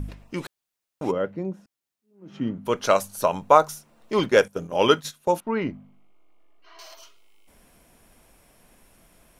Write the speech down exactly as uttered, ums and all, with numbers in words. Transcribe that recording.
You can working machine for just some bucks. You'll get the knowledge for free.